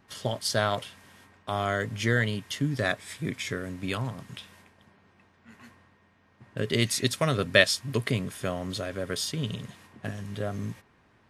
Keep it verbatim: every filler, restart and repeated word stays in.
plots out our journey to that future and beyond. It's it's one of the best looking films I've ever seen, and um,